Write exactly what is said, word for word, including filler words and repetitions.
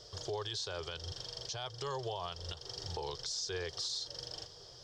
forty-seven, Chapter one, Book six.